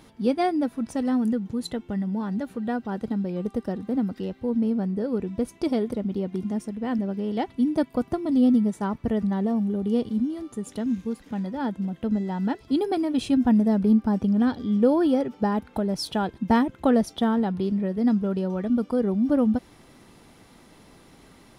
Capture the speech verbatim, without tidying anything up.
எதை அந்த ஃபுட்ஸ் எல்லாம் வந்து பூஸ்டப் பண்ணுமோ அந்த ஃபுட்டாக பார்த்து நம்ம எடுத்துக்கிறது நமக்கு எப்போவுமே வந்து ஒரு பெஸ்ட் ஹெல்த் ரெமெடி அப்படின்னு தான் சொல்லுவேன். அந்த வகையில் இந்த கொத்தமல்லியை நீங்கள் சாப்பிட்றதுனால உங்களுடைய இம்யூன் சிஸ்டம் பூஸ்ட் பண்ணுது. அது மட்டும் இல்லாமல் இன்னும் என்ன விஷயம் பண்ணுது அப்படின்னு பார்த்தீங்கன்னா lower bad cholesterol. Bad cholesterol அப்படின்றது நம்மளுடைய உடம்புக்கு ரொம்ப ரொம்ப